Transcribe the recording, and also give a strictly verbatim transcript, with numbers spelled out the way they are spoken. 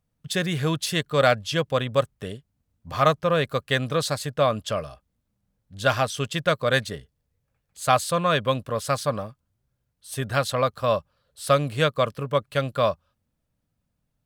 ପୁଡୁଚେରୀ ହେଉଛି ଏକ ରାଜ୍ୟ ପରିବର୍ତ୍ତେ ଭାରତର ଏକ କେନ୍ଦ୍ରଶାସିତ ଅଞ୍ଚଳ, ଯାହା ସୂଚିତ କରେ ଯେ ଶାସନ ଏବଂ ପ୍ରଶାସନ ସିଧାସଳଖ ସଂଘୀୟ କର୍ତ୍ତୃପକ୍ଷଙ୍କ